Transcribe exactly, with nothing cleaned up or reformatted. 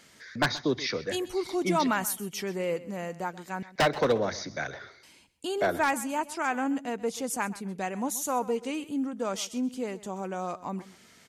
مسدود شده. این پول کجا این... مسدود شده دقیقاً؟ در کرواسی. بله. این بله. وضعیت رو الان به چه سمتی میبره؟ ما سابقه این رو داشتیم که تا حالا آمریکا